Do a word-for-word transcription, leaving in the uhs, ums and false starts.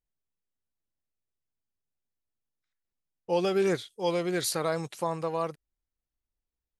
Olabilir, olabilir. Saray mutfağında vardı.